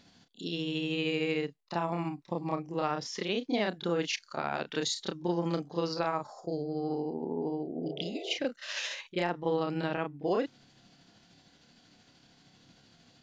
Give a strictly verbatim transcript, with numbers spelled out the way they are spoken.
и там помогла средняя дочка, то есть это было на глазах у, у дочек. Я была на работе.